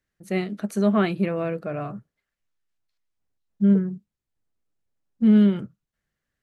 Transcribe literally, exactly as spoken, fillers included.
全活動範囲広がるから。うん。うん。